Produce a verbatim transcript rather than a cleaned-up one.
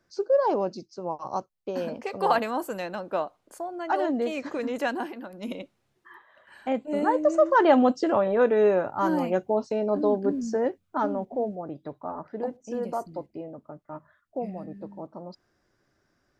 つぐらいは実はあって結構ありますね。なんかそんなに大きい国じゃないのにえっと、ナイトサファリはもちろん夜あの、はい、夜行性の動物、うんうん、あのコウモリとかフルーツバットっていうのかな、コウモリとかを楽し